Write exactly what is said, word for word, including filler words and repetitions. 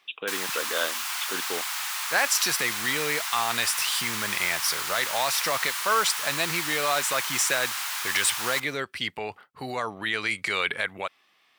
Just played against that guy. It's pretty cool. That's just a really honest human answer, right? Awestruck at first, and then he realized, like he said, they're just regular people who are really good at what